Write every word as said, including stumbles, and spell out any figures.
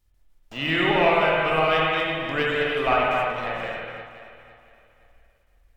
You are a blinding, brilliant light from heaven.